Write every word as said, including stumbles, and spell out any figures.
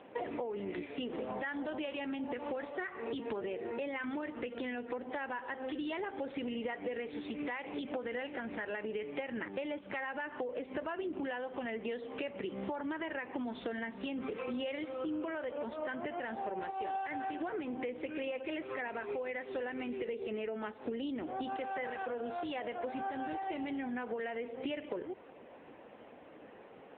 o invisible, dando diariamente fuerza y poder. En la muerte, quien lo portaba adquiría la posibilidad de resucitar y poder alcanzar la vida eterna. El escarabajo estaba vinculado con el dios Kepri, forma de Ra como sol naciente, y era el símbolo de constante transformación. Antiguamente se creía que el escarabajo era solamente de género masculino y que se reproducía depositando el semen en una bola de estiércol.